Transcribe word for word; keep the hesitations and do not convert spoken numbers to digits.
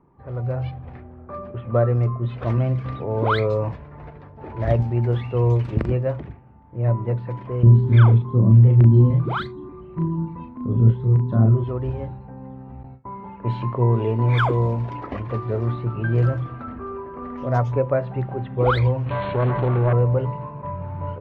अच्छा लगा उस बारे में कुछ कमेंट और लाइक भी दोस्तों कीजिएगा। ये आप देख सकते हैं इसमें दोस्तों अंडे भी दिए हैं। तो दोस्तों चालू जोड़ी है, किसी को लेनी हो तो कॉन्टेक्ट जरूर से कीजिएगा। और आपके पास भी कुछ बर्ड हो सेल के लिए अवेलेबल